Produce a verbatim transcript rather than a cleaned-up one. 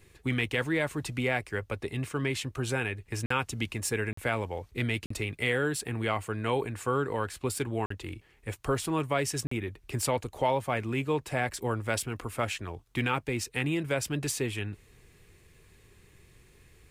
We make every effort to be accurate, but the information presented is not to be considered infallible. It may contain errors, and we offer no inferred or explicit warranty. If personal advice is needed, consult a qualified legal, tax, or investment professional. Do not base any investment decision